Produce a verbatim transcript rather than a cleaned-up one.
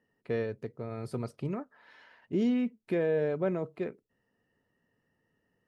que te consumas quinoa y que, bueno, que